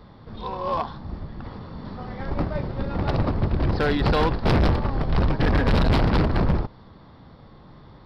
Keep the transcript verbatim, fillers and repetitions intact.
Oh. So are you sold?